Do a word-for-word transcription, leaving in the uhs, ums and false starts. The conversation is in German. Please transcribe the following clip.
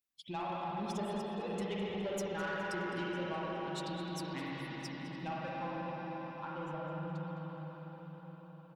Ich glaube nicht, dass das direkt proportional mit dem Lebensraum entsteht, so einfach funktioniert. Ich glaube, da kommen andere Sachen mit.